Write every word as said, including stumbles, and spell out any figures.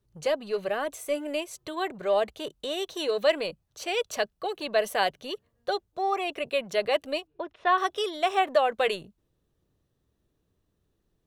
जब युवराज सिंह ने Stuart broad के एक ही ओवर में छह छक्कों की बरसात की तो पूरे क्रिकेट जगत में उत्साह की लहर दौड़ पड़ी।